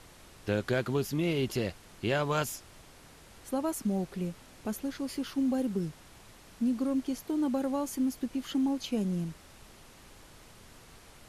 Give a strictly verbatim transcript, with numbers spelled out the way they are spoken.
«Да как вы смеете? Я вас...» Слова смолкли, послышался шум борьбы. Негромкий стон оборвался наступившим молчанием.